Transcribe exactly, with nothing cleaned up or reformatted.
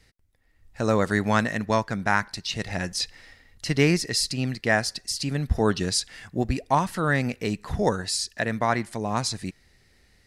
Hello everyone, and welcome back to Chitheads. Today's esteemed guest, Stephen Porges, will be offering a course at Embodied Philosophy.